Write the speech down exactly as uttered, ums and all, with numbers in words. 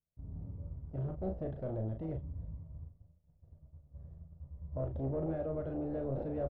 यहाँ पर सेट कर लेना, ठीक है। और कीबोर्ड में एरो बटन मिल जाएगा, उससे भी आप